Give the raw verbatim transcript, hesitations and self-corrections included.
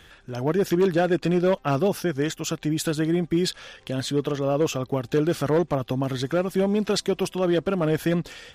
La Guardia Civil ya ha detenido a doce de estos activistas de Greenpeace que han sido trasladados al cuartel de Ferrol para tomarles declaración, mientras que otros todavía permanecen